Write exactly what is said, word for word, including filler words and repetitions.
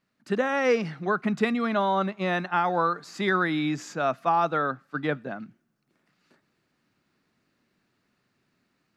Today, we're continuing on in our series, uh, Father, Forgive Them.